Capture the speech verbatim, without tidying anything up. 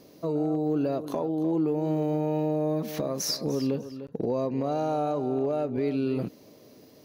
لقول فصل وما هو بالقول